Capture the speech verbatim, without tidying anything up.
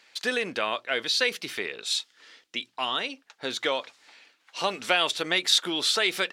Still in dark over safety fears. The I has got Hunt vows to make school safe at